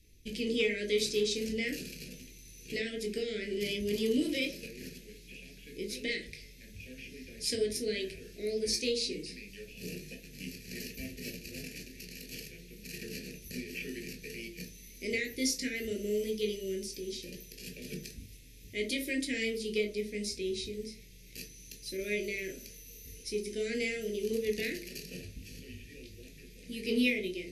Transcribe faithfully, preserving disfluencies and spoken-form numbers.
You can hear other stations now. Now it's gone, and then when you move it, it's back. So it's like all the stations. And at this time, I'm only getting one station. At different times, you get different stations. So right now, see, it's gone now. When you move it back, you can hear it again.